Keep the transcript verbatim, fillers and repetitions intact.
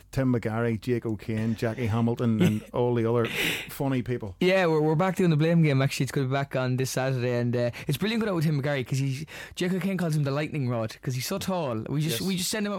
Tim McGarry, Jake O'Kane, Jackie Hamilton and all the other funny people. Yeah, we're, we're back doing the blame game actually. It's going to be back on this Saturday, and uh, it's brilliant going out with Tim McGarry because he's Jake O'Kane calls him the lightning rod because he's so tall. We just yes. we just send him